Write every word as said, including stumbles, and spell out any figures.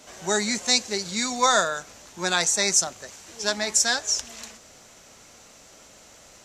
where you think that you were when I say something. Does that make sense?